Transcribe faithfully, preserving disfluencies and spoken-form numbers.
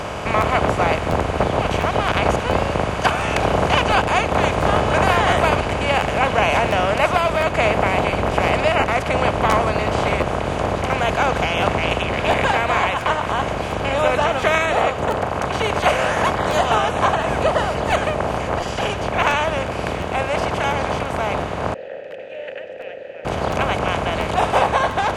My heart was like, you want to try my ice cream? That's an ice cream. And then I was like, yeah, all right, I know. And that's why I was like, okay, fine, here you can try. And then her ice cream went falling and shit. I'm like, okay, okay, here, here, try my ice cream. And so she tried it. She tried it. She tried it. And then she tried it and she was like,